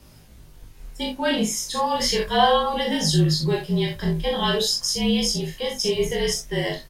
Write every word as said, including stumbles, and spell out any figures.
Tikwal itett ursi qqaṛ ula d azul seg wakken yeqqen kan ɣer usteqsi i as-yefka d tiyita ara s-terr.